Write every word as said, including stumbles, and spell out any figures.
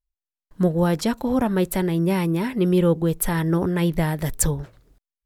mũgwanja kũhũra maita na inyanya nĩ mĩrongo ĩtano na ithathatũ.